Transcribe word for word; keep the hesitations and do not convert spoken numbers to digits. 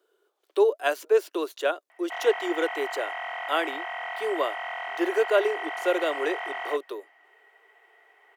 तो ॲस्बेस्टोसच्या उच्च तीव्रतेच्या आणि किंवा दीर्घकालीन उत्सर्गामुळे उद्भवतो.